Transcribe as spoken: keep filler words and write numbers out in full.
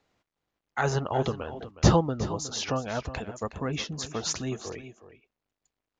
As an alderman, Tillman was a strong advocate of reparations for slavery.